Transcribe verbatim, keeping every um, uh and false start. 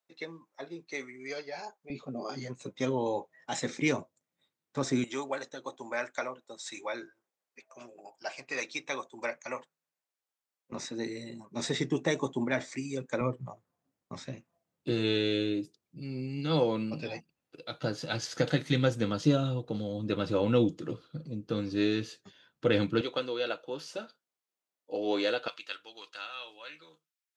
que alguien que vivió allá me dijo, no, allá en Santiago hace frío. Entonces yo igual estoy acostumbrado al calor, entonces igual es como la gente de aquí está acostumbrada al calor. No sé, de, no sé si tú estás acostumbrado al frío, al calor, no, no sé. Eh, no, no te acá, es que acá el clima es demasiado, como demasiado neutro. Entonces, por ejemplo, yo cuando voy a la costa o voy a la capital Bogotá o algo,